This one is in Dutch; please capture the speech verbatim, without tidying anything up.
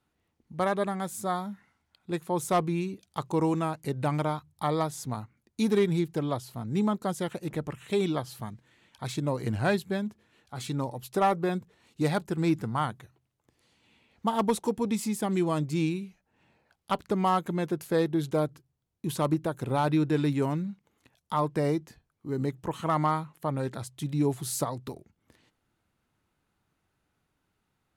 Brada nangasa, like voor sabi, a corona e dangra alasma. Iedereen heeft er last van. Niemand kan zeggen, ik heb er geen last van. Als je nou in huis bent, als je nou op straat bent, je hebt ermee te maken. Maar aboskopo disi samiwanji, heb te maken met het feit dus dat Usabitak Radio de Leon altijd, we maken programma vanuit een studio voor Salto.